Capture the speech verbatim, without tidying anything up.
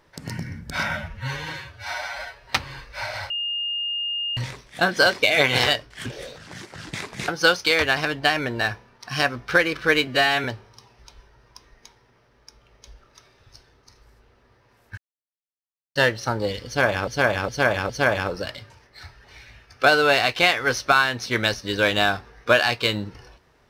I'm so scared. I'm so scared. I have a diamond now. I have a pretty, pretty diamond. Sorry, Sunday. Sorry, sorry, sorry, sorry, Jose. By the way, I can't respond to your messages right now, but I can